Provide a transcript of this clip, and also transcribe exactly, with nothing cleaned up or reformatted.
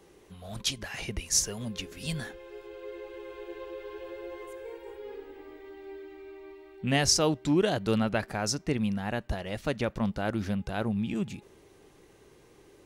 Monte da Redenção Divina? Nessa altura, a dona da casa terminara a tarefa de aprontar o jantar humilde.